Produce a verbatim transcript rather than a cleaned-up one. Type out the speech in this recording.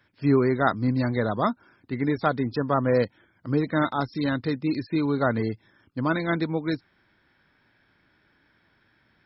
ဗွီအိုအေက မေးမြန်းခဲ့တာပါ။ ဒီကနေ့ စတင်ကျင်းပမယ့် အမေရိကန်-အာဆီယံ ထိပ်သီးအစည်းအဝေးကနေ မြန်မာနိုင်ငံ ဒီမိုကရေစီ